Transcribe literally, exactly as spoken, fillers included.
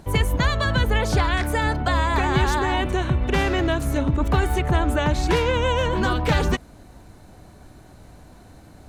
Снова возвращаться в бар. Конечно, это временно все, вы в гости к нам зашли, но каждый